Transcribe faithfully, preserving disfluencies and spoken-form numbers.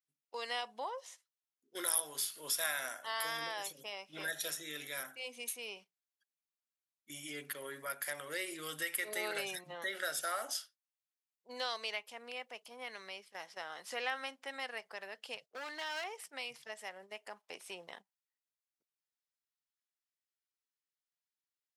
¿Una voz? Una hoz, o sea, como un Ah, hacha, ok, un ok. hacha así delgada. Sí, sí, sí. Y el muy bacano, ve, ¿y vos de qué te Uy, disfrazabas? ¿Te no. disfrazabas? No, mira que a mí de pequeña no me disfrazaban. Solamente me recuerdo que una vez me disfrazaron de campesina.